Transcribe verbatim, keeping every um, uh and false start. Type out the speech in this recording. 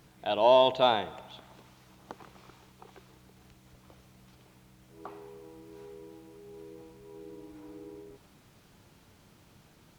at all times.